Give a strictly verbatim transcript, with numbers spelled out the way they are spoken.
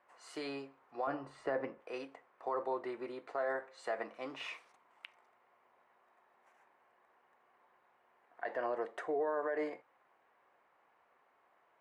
C one seventy-eight portable D V D player, seven inch. I've done a little tour already.